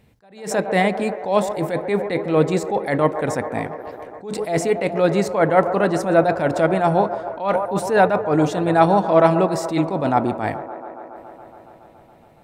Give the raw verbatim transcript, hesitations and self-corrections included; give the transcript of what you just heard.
कर ये सकते हैं कि कॉस्ट इफेक्टिव टेक्नोलॉजीज़ को अडॉप्ट कर सकते हैं। कुछ ऐसी टेक्नोलॉजीज़ को अडॉप्ट करो जिसमें ज़्यादा खर्चा भी ना हो और उससे ज़्यादा पोल्यूशन भी ना हो और हम लोग स्टील को बना भी पाएँ।